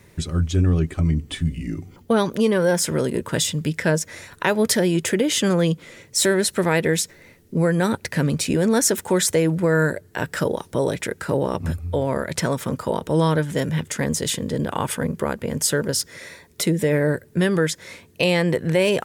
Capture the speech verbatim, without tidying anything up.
are generally coming to you? Well, you know, that's a really good question, because I will tell you, traditionally, service providers were not coming to you unless, of course, they were a co-op, electric co-op, mm-hmm. or a telephone co-op. A lot of them have transitioned into offering broadband service to their members, and they